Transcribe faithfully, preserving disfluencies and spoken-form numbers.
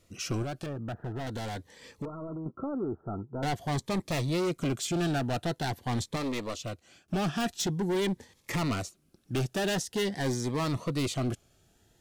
شهرت بسزا دارد و اولین کارشان در افغانستان تهیه کلکسیون نباتات افغانستان می باشد. ما هر چی بگوییم کم است. بهتر است که از زبان خودشان